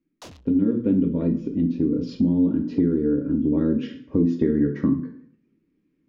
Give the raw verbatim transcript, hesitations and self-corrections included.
The nerve then divides into a small anterior and large posterior trunk.